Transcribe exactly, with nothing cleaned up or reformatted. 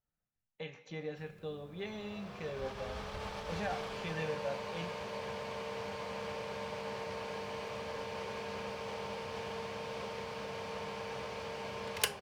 él quiere hacer todo bien, que de verdad, o sea, que de verdad él,